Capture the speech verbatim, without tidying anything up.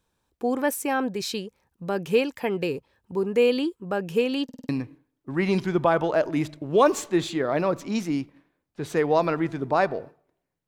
पूर्वस्यां दिशि बघेलखण्डे Bundeli Bagheli reading through the Bible at least once this year. I know it's easy to say, well, I'm going to read through the Bible.